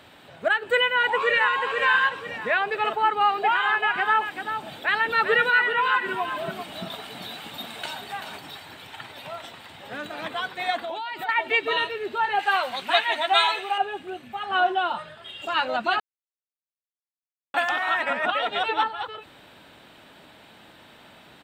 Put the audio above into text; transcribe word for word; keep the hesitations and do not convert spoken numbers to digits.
Berang tulen ada guna, ada guna. Dia ambil kalau por, bawa ambil kalau anak ketau, kalian mah guna mah guna mah guna. Oh, sadi guna tu suara tahu. Mana ketau guna ambil pala hina. Pagla, pagla.